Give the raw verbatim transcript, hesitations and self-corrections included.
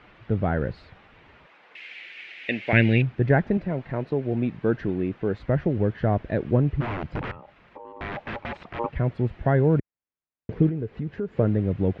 the virus. And finally, the Jackson Town Council will meet virtually for a special workshop at one p m tonight. The Council's priorities, including the future funding of local